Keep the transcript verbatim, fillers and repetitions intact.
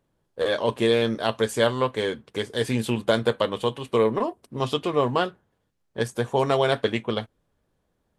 eh, o quieren apreciarlo que, que es, es insultante para nosotros, pero no, nosotros normal. Este fue una buena película.